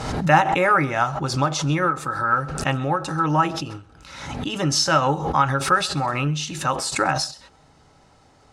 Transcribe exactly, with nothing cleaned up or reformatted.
That area was much nearer for her and more to her liking. Even so, on her first morning, she felt stressed.